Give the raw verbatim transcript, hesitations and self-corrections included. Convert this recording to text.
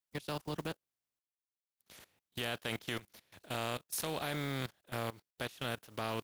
yourself a little bit? Yeah, thank you. Uh, so I'm uh, passionate about